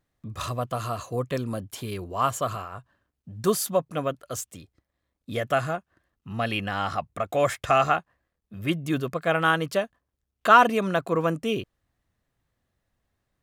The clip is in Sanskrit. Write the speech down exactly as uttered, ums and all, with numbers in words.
भवतः होटेल्मध्ये वासः दुःस्वप्नवत् अस्ति, यतः मलिनाः प्रकोष्ठाः, विद्युदुपकरणानि च कार्यं न कुर्वन्ति।